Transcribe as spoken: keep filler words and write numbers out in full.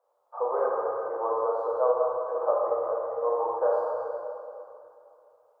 However, he was also known to have been an immoral person.